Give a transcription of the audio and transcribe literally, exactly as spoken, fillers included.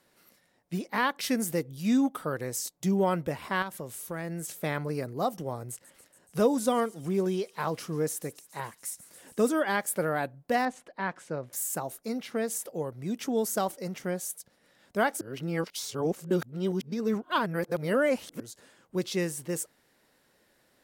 The actions that you, Curtis, do on behalf of friends, family, and loved ones, those aren't really altruistic acts. Those are acts that are at best acts of self-interest or mutual self-interest. They're acts which is this